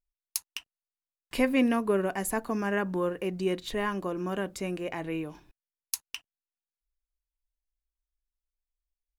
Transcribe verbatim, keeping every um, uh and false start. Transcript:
Kevin nogoro asako marabor e dier triangle morotenge ariyo.